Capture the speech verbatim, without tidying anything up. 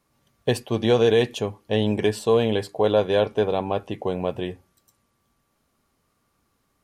Estudió Derecho e ingresó en la Escuela de Arte Dramático en Madrid.